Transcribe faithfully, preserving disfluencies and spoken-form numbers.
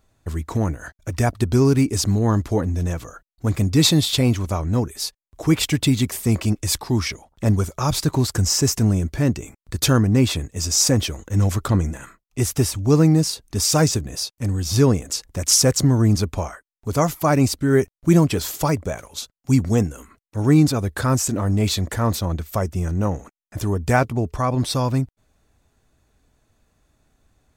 every corner, adaptability is more important than ever. When conditions change without notice, quick strategic thinking is crucial. And with obstacles consistently impending, determination is essential in overcoming them. It's this willingness, decisiveness, and resilience that sets Marines apart. With our fighting spirit, we don't just fight battles, we win them. Marines are the constant our nation counts on to fight the unknown. And through adaptable problem solving,